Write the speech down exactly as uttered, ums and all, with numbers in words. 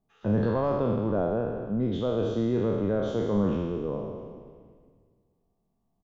En acabar la temporada, Meeks va decidir retirar-se com a jugador.